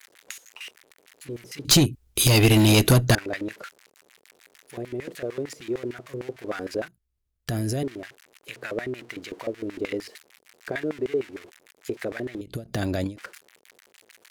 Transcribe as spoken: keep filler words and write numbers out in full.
Ensi ki yabiire neyetwa Tanganyika. Wanyayota rw'ensi yoona orw'okubanza, Tanzania ekaba netegyekwa Bungereza kandi omu biro ebyo ekaba neyetwa Tanganyika.